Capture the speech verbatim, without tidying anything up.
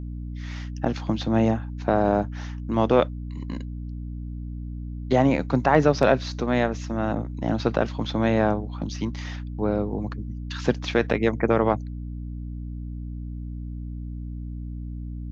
ألف وخمسمية. فالموضوع يعني كنت عايز اوصل ألف وستمية، بس ما يعني وصلت ألف وخمسمية وخمسين و- وما كملتش. خسرت شوية ايام كده ورا بعض.